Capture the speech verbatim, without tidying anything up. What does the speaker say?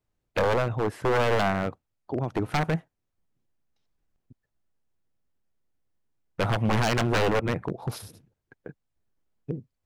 Tớ là hồi xưa là cũng học tiếng Pháp ấy. Tớ học mười hai năm rồi luôn đấy, cũng không